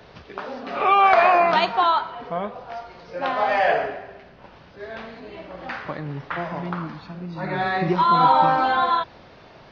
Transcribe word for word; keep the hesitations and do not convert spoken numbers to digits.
Bye po. Ha? Bye. Hi guys. Hindi ako